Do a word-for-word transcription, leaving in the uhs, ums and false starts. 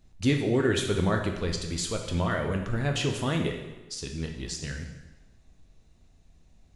Give orders for the marketplace to be swept tomorrow, and perhaps you'll find it, said Mitya's theory.